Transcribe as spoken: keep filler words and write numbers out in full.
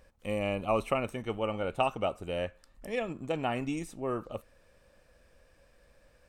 And I was trying to think of what I'm going to talk about today. And, you know, the nineties were a